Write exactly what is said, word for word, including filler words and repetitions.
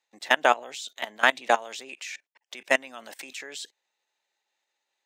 ten dollars and ninety dollars each, depending on the features